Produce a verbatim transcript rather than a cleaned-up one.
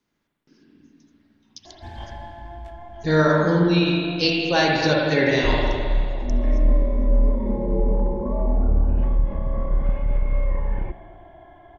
There are only eight flags up there now.